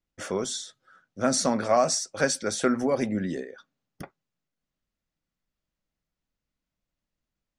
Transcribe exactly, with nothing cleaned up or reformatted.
fosse, Vincent Grasse reste la seule voie régulière.